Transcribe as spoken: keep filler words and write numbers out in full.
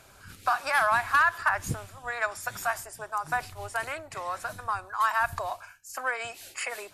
But yeah, I have had some real successes with my vegetables, and indoors at the moment I have got three chili